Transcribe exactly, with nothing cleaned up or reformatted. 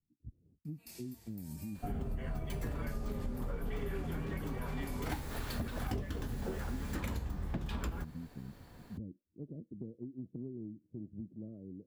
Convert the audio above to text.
But look at the eight and three since week nine,